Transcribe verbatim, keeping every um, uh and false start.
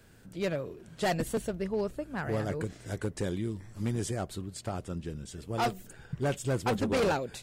you know, genesis of the whole thing, Mariano? Well, I could I could tell you. I mean, it's the absolute start on Genesis. Well, of, let's let's watch it. Of the bailout.